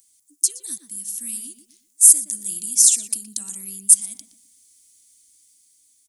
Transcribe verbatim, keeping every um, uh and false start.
"Do not be afraid," said the lady, stroking Dotterine's head.